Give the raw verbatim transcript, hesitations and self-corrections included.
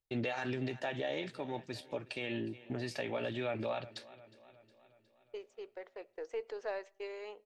en dejarle un detalle a él, como pues porque él nos está igual ayudando harto. Sí, sí, perfecto. Sí, tú sabes que